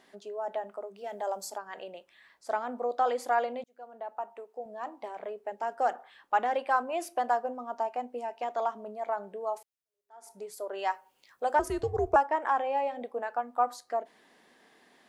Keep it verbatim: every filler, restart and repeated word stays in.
jiwa dan kerugian dalam serangan ini. Serangan brutal Israel ini juga mendapat dukungan dari Pentagon. Pada hari Kamis, Pentagon mengatakan pihaknya telah menyerang dua fasilitas di Suriah. Lokasi itu merupakan area yang digunakan Korps Gardenia